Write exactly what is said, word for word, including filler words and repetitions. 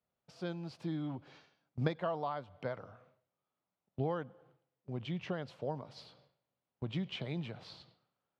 lessons to make our lives better. Lord, would you transform us? Would you change us?